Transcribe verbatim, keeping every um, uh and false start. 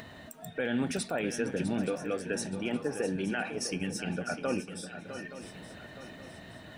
Pero en muchos países del mundo los descendientes del linaje siguen siendo católicos.